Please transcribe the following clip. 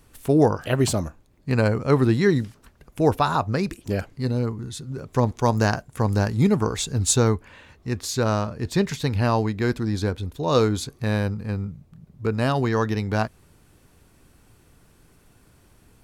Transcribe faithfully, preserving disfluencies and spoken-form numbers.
Four. Every summer. You know, over the year, you four or five maybe. Yeah. You know, from from that from that universe. And so it's uh, it's interesting how we go through these ebbs and flows, and and but now we are getting back